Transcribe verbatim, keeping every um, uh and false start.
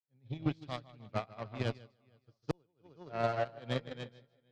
And he was talking about how he has facilities, uh, and, it, and it's